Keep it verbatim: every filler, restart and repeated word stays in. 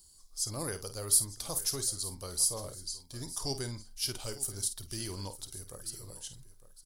scenario, but there are some tough choices on both sides. Do you think Corbyn should hope for this to be or not to be a Brexit election?